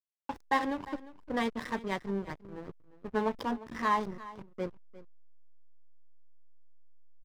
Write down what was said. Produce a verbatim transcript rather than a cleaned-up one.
Barnwch gwneud ychadniad yn iawn, bydd yn fodlon parhau yn erbyn.